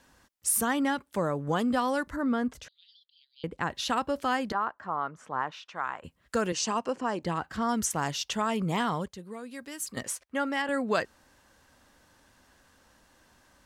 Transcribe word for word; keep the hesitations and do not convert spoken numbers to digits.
Sign up for a one dollar per month trial period at shopify.com slash try. Go to shopify.com slash try now to grow your business, no matter what.